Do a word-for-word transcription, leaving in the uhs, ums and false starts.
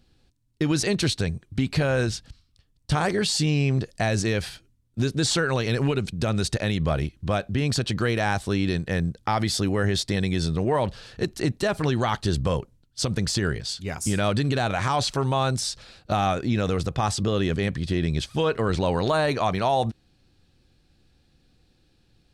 it was interesting because Tiger seemed as if this, this certainly, and it would have done this to anybody, but being such a great athlete and, and obviously where his standing is in the world, it, it definitely rocked his boat. Something serious. Yes. You know, didn't get out of the house for months. Uh, you know, there was the possibility of amputating his foot or his lower leg. I mean, all